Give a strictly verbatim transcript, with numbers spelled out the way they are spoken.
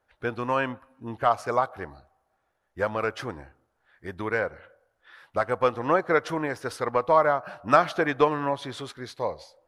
Pentru noi în casă e lacrimă, e amărăciune, e durere. Dacă pentru noi Crăciunul este sărbătoarea nașterii Domnului nostru Iisus Hristos,